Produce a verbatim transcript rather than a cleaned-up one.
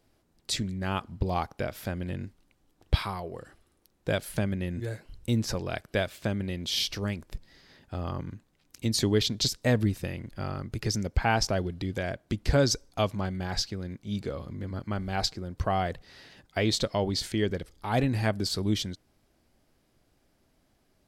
to not block that feminine power, that feminine yeah. intellect, that feminine strength, um, intuition, just everything. Um, because in the past I would do that because of my masculine ego, I mean, my, my masculine pride. I used to always fear that if I didn't have the solutions,